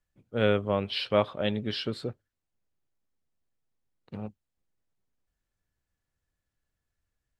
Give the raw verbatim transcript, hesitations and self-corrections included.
äh, waren schwach, einige Schüsse. Ja.